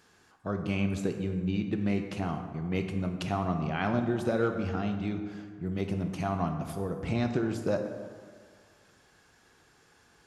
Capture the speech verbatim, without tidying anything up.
are games that you need to make count. You're making them count on the Islanders that are behind you. You're making them count on the Florida Panthers that